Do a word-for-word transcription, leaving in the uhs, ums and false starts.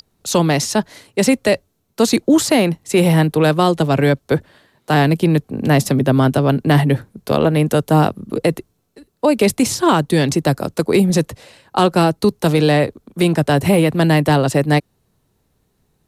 somessa. Ja sitten tosi usein siihenhän tulee valtava ryöppy, tai ainakin nyt näissä, mitä mä oon tavan nähnyt tuolla, niin tota, että oikeasti saa työn sitä kautta, kun ihmiset alkaa tuttaville vinkata, että hei, että mä näin tällaisen, että näin.